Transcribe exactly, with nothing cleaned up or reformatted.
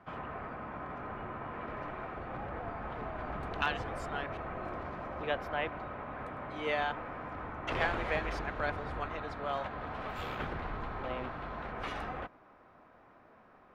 I just got sniped. You got sniped? Yeah. Apparently Vandy sniper rifles one hit as well. Lame.